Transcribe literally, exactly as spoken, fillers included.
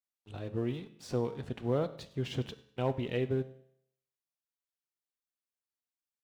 library. So if it worked, you should now be able